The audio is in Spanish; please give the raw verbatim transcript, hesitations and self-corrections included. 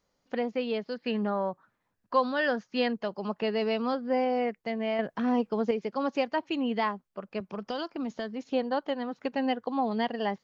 frese y eso, sino cómo lo siento, como que debemos de tener, ay, ¿cómo se dice? Como cierta afinidad, porque por todo lo que me estás diciendo tenemos que tener como una relación